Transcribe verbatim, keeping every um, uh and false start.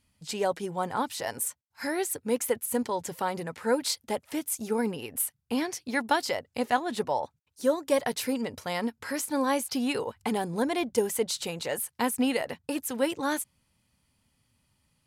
G L P one options. Hers makes it simple to find an approach that fits your needs and your budget, if eligible. You'll get a treatment plan personalized to you and unlimited dosage changes as needed. It's weight loss.